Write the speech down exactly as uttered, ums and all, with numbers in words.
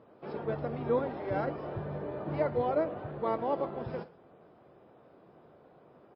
cinquenta milhões de reais, e agora, com a nova concessão